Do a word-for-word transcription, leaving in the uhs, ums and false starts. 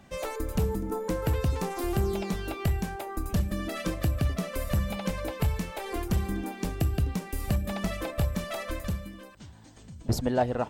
bismillaahi raxmaan